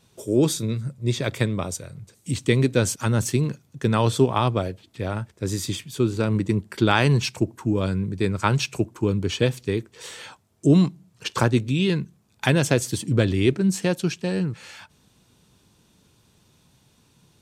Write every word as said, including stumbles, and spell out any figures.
Großen nicht erkennbar sind. Ich denke, dass Anna Singh genau so arbeitet, ja, dass sie sich sozusagen mit den kleinen Strukturen, mit den Randstrukturen beschäftigt, um Strategien einerseits des Überlebens herzustellen,